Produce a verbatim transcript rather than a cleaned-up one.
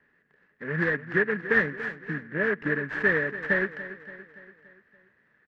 And when he had given thanks, he broke it and said, "Take